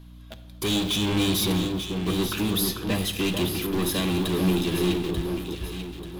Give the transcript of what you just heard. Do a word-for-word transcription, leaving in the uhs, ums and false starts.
A G Nation was a group that Spirit gave before signing to a major label.